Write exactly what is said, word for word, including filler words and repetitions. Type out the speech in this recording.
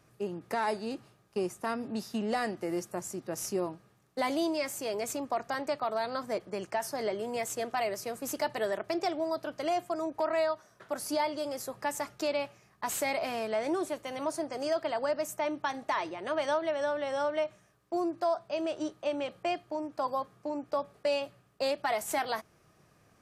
en calle que están vigilantes de esta situación. La línea cien, es importante acordarnos de, del caso de la línea cien para agresión física, pero de repente algún otro teléfono, un correo, por si alguien en sus casas quiere hacer eh, la denuncia. Tenemos entendido que la web está en pantalla, ¿no? doble u doble u doble u punto mimp punto gob punto pe para hacerlas.